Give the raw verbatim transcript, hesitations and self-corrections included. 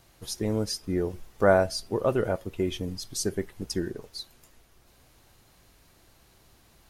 of stainless steel, brass, or other application-specific materials.